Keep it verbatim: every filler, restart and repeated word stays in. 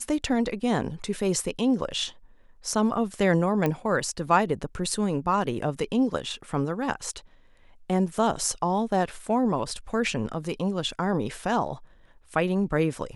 they turned again to face the English, some of their Norman horse divided the pursuing body of the English from the rest, and thus all that foremost portion of the English army fell, fighting bravely.